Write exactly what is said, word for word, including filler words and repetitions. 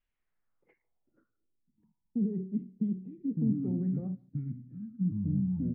Sí, sí, justo me estaba, justo